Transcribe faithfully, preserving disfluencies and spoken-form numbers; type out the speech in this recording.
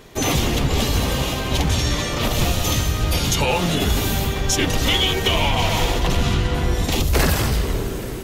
정의를 집행한다!